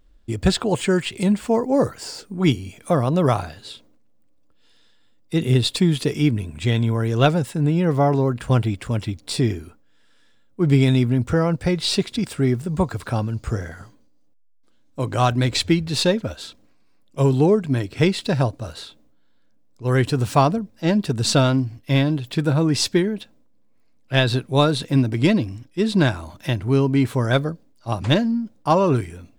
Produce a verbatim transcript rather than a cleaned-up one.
The Episcopal Church in Fort Worth, we are on the rise. It is Tuesday evening, January eleventh, in the year of our Lord twenty twenty-two. We begin evening prayer on page sixty-three of the Book of Common Prayer. O God, make speed to save us. O Lord, make haste to help us. Glory to the Father, and to the Son, and to the Holy Spirit, as it was in the beginning, is now, and will be forever. Amen. Alleluia.